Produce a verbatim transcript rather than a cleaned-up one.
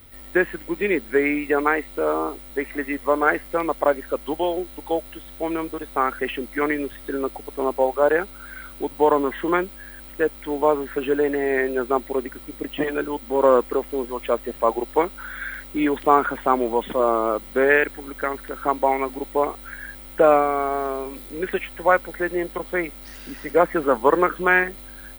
десет години, две хиляди и единадесета - две хиляди и дванадесета направиха дубъл, доколкото си спомням, дори станаха и шампиони, носители на Купата на България, отбора на Шумен. След това, за съжаление, не знам поради какви причини, нали, отбора преустанови участие в А група и останаха само в Б републиканска хамбална група. Та, мисля, че това е последният им трофей. И сега се завърнахме